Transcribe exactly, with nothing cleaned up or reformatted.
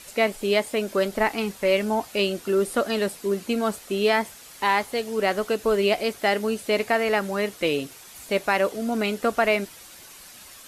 García se encuentra enfermo e incluso en los últimos días ha asegurado que podría estar muy cerca de la muerte. Se paró un momento para